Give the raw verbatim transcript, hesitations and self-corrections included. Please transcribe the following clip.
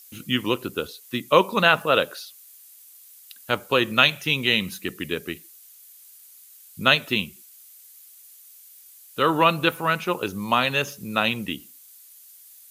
you've looked at this. The Oakland Athletics have played nineteen games, Skippy Dippy. nineteen. Their run differential is minus ninety.